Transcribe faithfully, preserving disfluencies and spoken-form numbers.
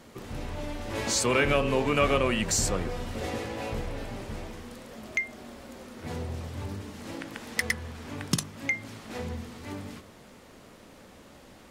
それが信長の戦よ。